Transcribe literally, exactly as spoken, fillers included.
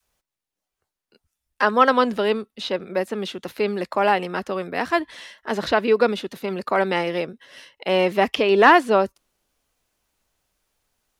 המון המון דברים שבעצם משותפים לכל האנימטורים ביחד, אז עכשיו יהיו גם משותפים לכל המאיירים. והקהילה הזאת,